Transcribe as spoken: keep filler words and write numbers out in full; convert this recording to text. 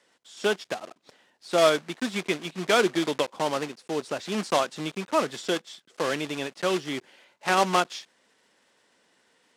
search data. So because you can you can go to google dot com, I think it's forward slash insights, and you can kind of just search for anything, and it tells you how much